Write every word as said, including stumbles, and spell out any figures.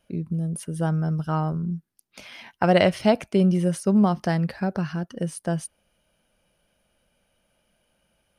Übenden zusammen im Raum. Aber der Effekt, den dieses Summen auf deinen Körper hat, ist, dass